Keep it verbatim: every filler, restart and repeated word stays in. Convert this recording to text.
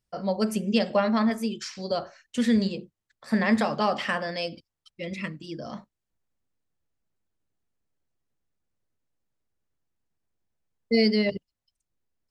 呃某个景点官方他自己出的，就是你很难找到它的那个原产地的。对对